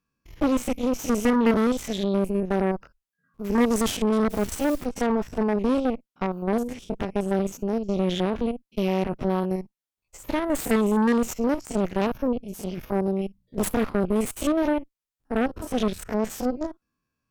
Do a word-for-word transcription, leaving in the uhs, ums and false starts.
Пересекли сезонный рейс железных дорог. Вновь зашумели по всем путям автомобили, а в воздухе показались вновь дирижабли и аэропланы. Страны соединились вновь телеграфами и телефонами. Быстроходные стримеры, род пассажирского судна,